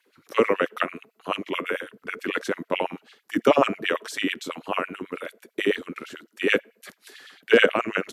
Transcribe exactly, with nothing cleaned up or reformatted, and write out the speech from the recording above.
förra veckan handlade det till exempel om titandioxid som har numret E ett sju ett. Det används